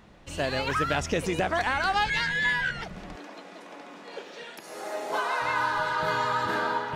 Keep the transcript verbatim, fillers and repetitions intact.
Said it was the best kiss he's ever had. Oh my God!